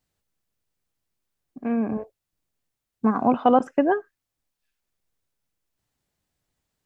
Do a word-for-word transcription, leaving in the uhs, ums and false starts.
م- م. معقول خلاص كده.